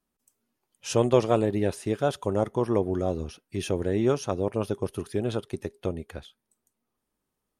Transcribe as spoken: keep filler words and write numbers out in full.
Son dos galerías ciegas con arcos lobulados y sobre ellos adornos de construcciones arquitectónicas.